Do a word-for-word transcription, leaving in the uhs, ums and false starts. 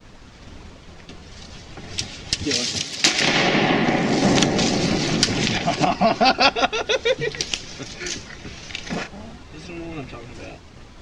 This is the one I'm talking about.